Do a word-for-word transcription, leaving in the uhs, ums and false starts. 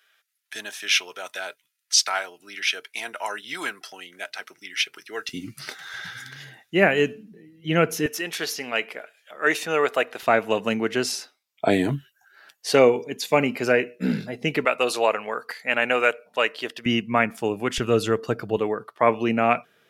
beneficial about that style of leadership? And are you employing that type of leadership with your team? Yeah, it, you know, it's, it's interesting. Like, are you familiar with like the five love languages? I am. So it's funny because I, I think about those a lot in work. And I know that like you have to be mindful of which of those are applicable to work. Probably not